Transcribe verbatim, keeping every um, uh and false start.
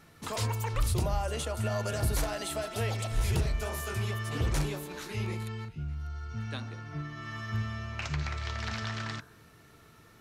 Komm, zumal ich auch glaube, dass es eigentlich weit bringt. Direkt aus der Nervenklinik. Danke.